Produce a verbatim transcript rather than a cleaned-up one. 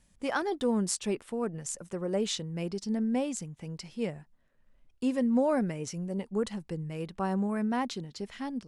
The unadorned straightforwardness of the relation made it an amazing thing to hear, even more amazing than it would have been made by a more imaginative handler.